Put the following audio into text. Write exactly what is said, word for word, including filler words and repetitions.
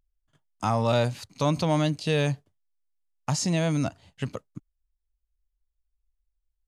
Ale v tomto momente asi neviem, že pr-